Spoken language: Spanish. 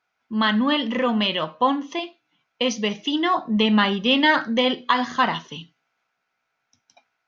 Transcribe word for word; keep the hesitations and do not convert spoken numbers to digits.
Manuel Romero Ponce es vecino de Mairena del Aljarafe.